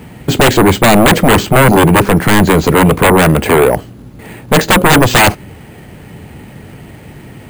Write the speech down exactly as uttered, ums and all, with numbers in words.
This makes it respond much more smoothly to different transients that are in the program material. Next up, we have the software.